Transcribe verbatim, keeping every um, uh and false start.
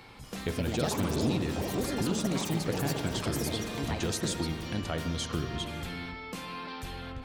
If an adjustment is needed, loosen the sweep attachment screws, adjust the sweep, and tighten the screws.